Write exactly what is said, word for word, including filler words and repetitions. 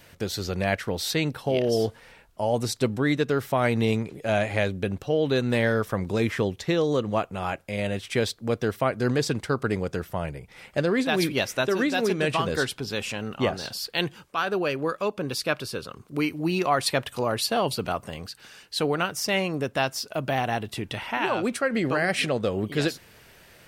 This is a natural sinkhole. Yes. All this debris that they're finding uh, has been pulled in there from glacial till and whatnot, and it's just what they're fi- they're misinterpreting what they're finding. And the reason that's, we yes, that's the a, reason that's we a mention debunker's this, position on yes. this. And by the way, we're open to skepticism. We we are skeptical ourselves about things, so we're not saying that that's a bad attitude to have. No, we try to be but, rational though, because yes. it.